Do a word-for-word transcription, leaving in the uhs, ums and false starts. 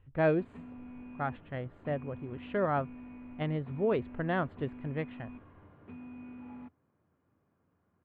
Ghost, Crosstray said what he was sure of, and his voice pronounced his conviction.